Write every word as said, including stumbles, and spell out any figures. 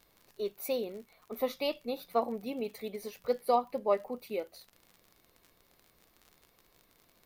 E zehn und versteht nicht, warum Dimitri diese Spritsorte boykottiert.